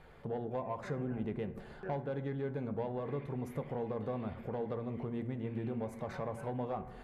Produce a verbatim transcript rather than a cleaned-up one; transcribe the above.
алуға ақша бөлмейді екен. Ал дәрігерлердің балаларды тұрмыстық құралдардан құралдарының көмегімен емдеуден басқа шарасы қалмаған.